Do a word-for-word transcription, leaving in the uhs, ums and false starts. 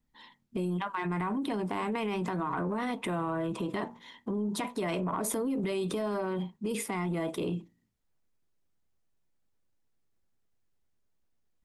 Thì lâu ngày mà đóng cho người ta mấy nay người ta gọi quá trời thiệt á. Ừ, chắc giờ em bỏ xứ giùm đi chứ biết sao giờ chị.